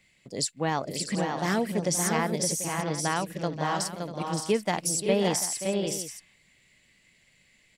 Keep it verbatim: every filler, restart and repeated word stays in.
as well. If you can well. allow for the sadness, if you can allow for the loss, you can give that space, space.